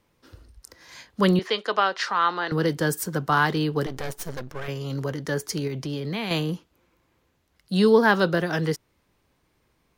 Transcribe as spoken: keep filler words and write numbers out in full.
When you think about trauma and what it does to the body, what it does to the brain, what it does to your D N A, you will have a better understanding